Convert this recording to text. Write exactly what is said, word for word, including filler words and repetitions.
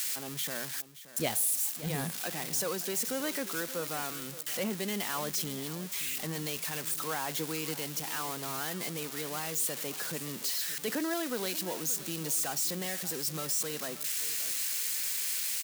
And I'm sure. Yes. Yeah. yeah. Okay. So it was basically like a group of, um, they had been in Alateen, and then they kind of graduated into Al-Anon, and they realized that they couldn't, they couldn't really relate to what was being discussed in there, because it was mostly like